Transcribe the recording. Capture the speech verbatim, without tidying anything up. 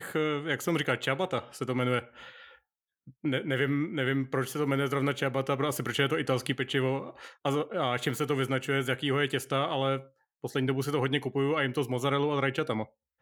jak jsem říkal, ciabatta se to jmenuje. Ne, nevím, nevím, proč se to jmenuje zrovna ciabatta, asi protože je to italský pečivo a, a čím se to vyznačuje, z jakého je těsta, ale poslední dobu si to hodně kupuju a jim to s mozzarellou a s rajčatama.